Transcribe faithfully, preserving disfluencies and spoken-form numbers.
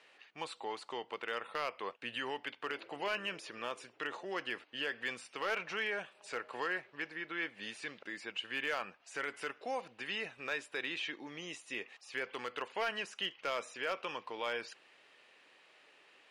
Московського патріархату. Під його підпорядкуванням сімнадцять приходів. Як він стверджує, церкви відвідує вісім тисяч вірян. Серед церков дві найстаріші у місті – Свято-Митрофанівський та Свято-Миколаївський.